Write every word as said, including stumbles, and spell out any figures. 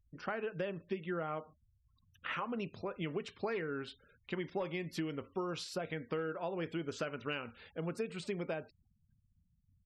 try to then figure out how many, play, you know, which players can we plug into in the first, second, third, all the way through the seventh round. And what's interesting with that